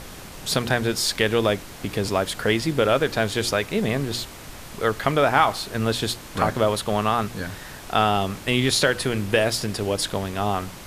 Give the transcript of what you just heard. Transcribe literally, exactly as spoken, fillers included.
sometimes it's scheduled like because life's crazy, but other times just like, hey man, just or come to the house and let's just talk right. about what's going on. Yeah. Um, and you just start to invest into what's going on.